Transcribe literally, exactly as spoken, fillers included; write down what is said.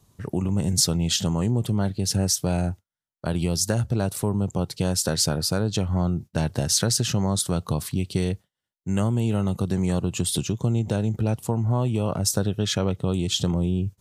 علوم انسانی اجتماعی متمرکز هست و بر یازده پلتفرم پادکست در سراسر جهان در دسترس شماست و کافیه که نام ایران آکادمیا رو جستجو کنید در این پلتفرم ها یا از طریق شبکه‌های اجتماعی